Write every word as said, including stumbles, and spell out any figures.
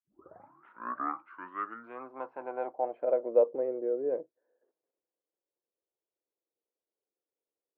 Çözebileceğiniz meseleleri konuşarak uzatmayın diyordu ya.